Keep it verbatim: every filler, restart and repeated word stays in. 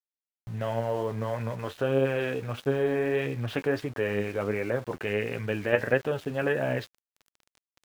No, no, no, no sé, no sé, no sé qué decirte, Gabriel, ¿eh? Porque en verdad el reto de enseñarle a